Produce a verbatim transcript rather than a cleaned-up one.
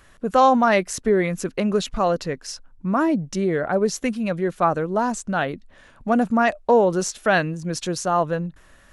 With all my experience of English politics, my dear, I was thinking of your father last night, one of my oldest friends, Mister Salvin.